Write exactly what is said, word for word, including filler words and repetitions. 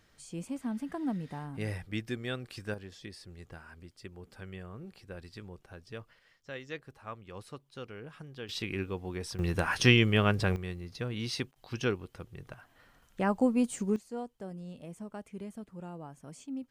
새삼 생각납니다. 예, 믿으면 기다릴 수 있습니다. 믿지 못하면 기다리지 못하죠. 자, 이제 그 다음 여섯 절을 한 절씩 읽어보겠습니다. 아주 유명한 장면이죠. 이십구 절부터입니다. 야곱이 죽을 쑤었더니 에서가 들에서 돌아와서 심히